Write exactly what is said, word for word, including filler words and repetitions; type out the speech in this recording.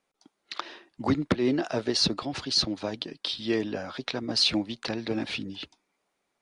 Gwynplaine avait ce grand frisson vague qui est la réclamation vitale de l'infini.